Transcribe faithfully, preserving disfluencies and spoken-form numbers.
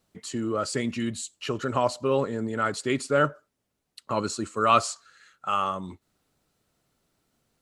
to uh, Saint Jude's Children's Hospital in the United States there. Obviously for us, um,